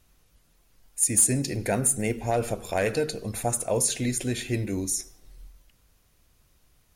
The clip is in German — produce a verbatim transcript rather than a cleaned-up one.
Sie sind in ganz Nepal verbreitet und fast ausschließlich Hindus.